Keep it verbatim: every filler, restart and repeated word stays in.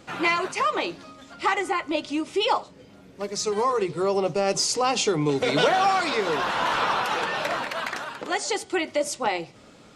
Now tell me, how does that make you feel? Like a sorority girl in a bad slasher movie. Where are you? Let's just put it this way.